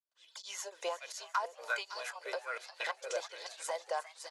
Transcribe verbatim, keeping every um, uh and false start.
Diese werden zu allen Dingen von öffentlich-rechtlichen Sendern